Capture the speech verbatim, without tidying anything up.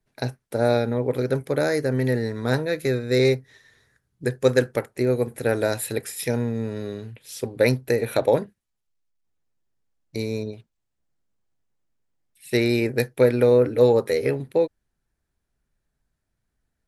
hasta no me acuerdo qué temporada, y también el manga que es de después del partido contra la selección sub veinte de Japón. Y sí, después lo, lo boté un poco.